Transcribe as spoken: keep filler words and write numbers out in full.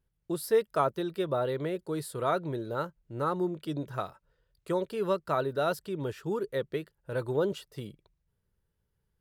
उससे कातिल के बारे में, कोई सुराग मिलना, नामुमकिन था, क्योंकि वह कालिदास की मशहूर एपिक, रघुवंश थी